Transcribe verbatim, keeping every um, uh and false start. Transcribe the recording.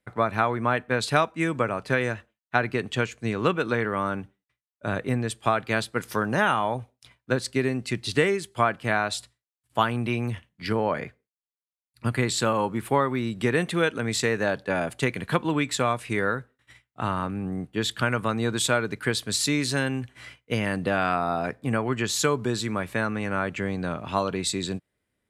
talk about how we might best help you, but I'll tell you how to get in touch with me a little bit later on uh, in this podcast. But for now, let's get into today's podcast, Finding Joy. Okay, so before we get into it, let me say that uh, I've taken a couple of weeks off here, um, just kind of on the other side of the Christmas season. And, uh, you know, we're just so busy, my family and I, during the holiday season.